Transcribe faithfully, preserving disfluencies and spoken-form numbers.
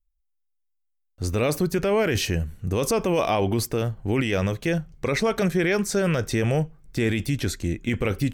Здравствуйте, товарищи! двадцатого августа в Ульяновке прошла конференция на тему «Теоретические и практические